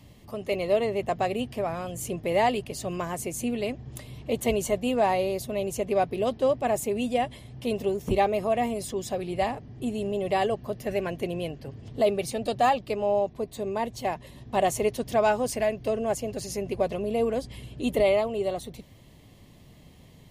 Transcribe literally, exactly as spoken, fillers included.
contenedores de tapa gris que van sin pedal y que son más accesibles. Esta iniciativa es una iniciativa piloto para Sevilla que introducirá mejoras en su usabilidad y disminuirá los costes de mantenimiento. La inversión total que hemos puesto en marcha para hacer estos trabajos será en torno a ciento sesenta y cuatro mil euros y traerá unida la sustitución.